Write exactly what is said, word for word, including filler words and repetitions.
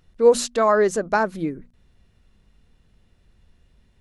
Your star is above you.